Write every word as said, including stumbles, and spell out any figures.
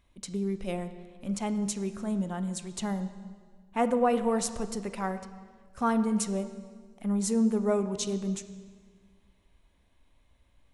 to be repaired, intending to reclaim it on his return, had the white horse put to the cart, climbed into it, and resumed the road which he had been tr-